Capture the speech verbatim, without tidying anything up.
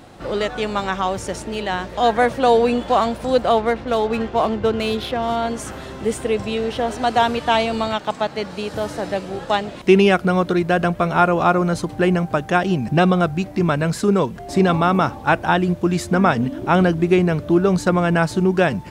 Ulit yung mga houses nila. Overflowing po ang food, overflowing po ang donations, distributions. Madami tayong mga kapatid dito sa Dagupan. Tiniyak ng otoridad ang pang-araw-araw na supply ng pagkain ng mga biktima ng sunog. Sina Mama at Aling Pulis naman ang nagbigay ng tulong sa mga nasunugan.